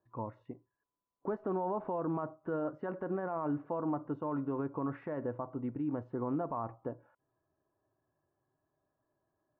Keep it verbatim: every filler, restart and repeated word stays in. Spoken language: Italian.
corsi. Questo nuovo format si alternerà al format solito che conoscete, fatto di prima e seconda parte,